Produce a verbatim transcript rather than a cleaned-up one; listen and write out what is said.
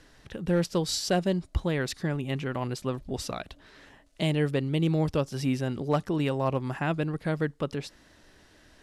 There are still seven players currently injured on this Liverpool side, and there have been many more throughout the season. Luckily, a lot of them have been recovered, but there's